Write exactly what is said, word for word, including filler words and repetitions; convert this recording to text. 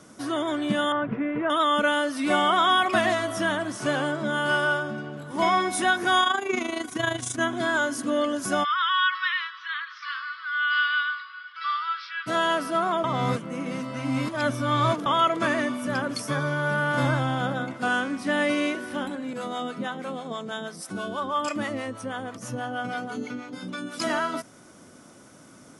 دنیا که یار از یار بترسه غنچه‌های تشنه از گلزار بترسه عاشق از آواز دیدی از آوار بترسه پنجه خلیاگران از کار بترسه